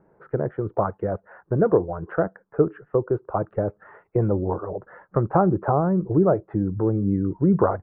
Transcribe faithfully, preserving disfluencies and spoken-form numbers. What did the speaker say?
Connections podcast, the number one Trek coach focused podcast in the world. From time to time, we like to bring you rebroadcasts